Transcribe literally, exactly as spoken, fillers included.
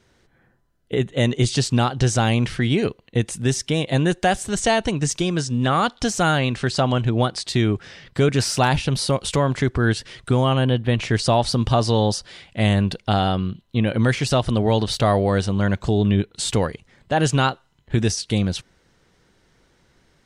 It, and it's just not designed for you. It's this game, and th- that's the sad thing. This game is not designed for someone who wants to go just slash some so- stormtroopers, go on an adventure, solve some puzzles, and um, you know, immerse yourself in the world of Star Wars and learn a cool new story. That is not who this game is.